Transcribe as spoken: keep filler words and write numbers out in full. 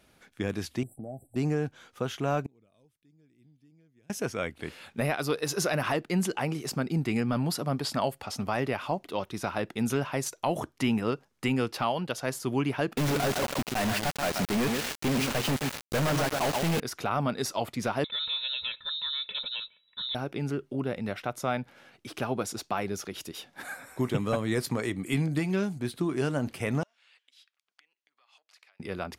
Wie hat es dich nach Dingel verschlagen? Was ist das eigentlich? Naja, also es ist eine Halbinsel, eigentlich ist man in Dingel, man muss aber ein bisschen aufpassen, weil der Hauptort dieser Halbinsel heißt auch Dingel, Dingeltown, das heißt sowohl die Halbinsel als auch die kleine Stadt heißen Dingel. Dementsprechend, wenn man sagt auf Dingel, ist klar, man ist auf dieser Halbinsel. Halbinsel oder in der Stadt sein. Ich glaube, es ist beides richtig. Gut, dann waren wir jetzt mal eben in Dingel. Bist du Irland-Kenner? Ich bin überhaupt kein Irland-Kenner.